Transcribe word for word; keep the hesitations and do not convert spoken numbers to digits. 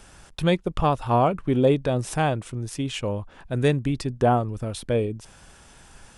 To make the path hard, we laid down sand from the seashore and then beat it down with our spades.